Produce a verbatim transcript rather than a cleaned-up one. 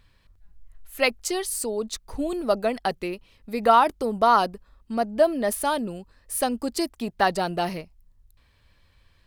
Fracture ਸੋਜ ਖੂਨ ਵਗਣ ਅਤੇ ਵਿਗਾੜ ਤੋਂ ਬਾਅਦ ਮੱਧਮ ਨਸਾਂ ਨੂੰ ਸੰਕੁਚਿਤ ਕੀਤਾ ਜਾਂਦਾ ਹੈ।